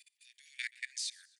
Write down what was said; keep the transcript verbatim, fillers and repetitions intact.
I can't, sir.